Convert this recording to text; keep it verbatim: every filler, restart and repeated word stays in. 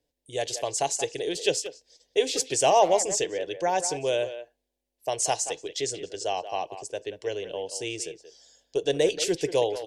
yeah, just fantastic. And it was just, it was just bizarre, wasn't it, really? Brighton were fantastic, which isn't the bizarre part because they've been brilliant all season. But the nature of the goals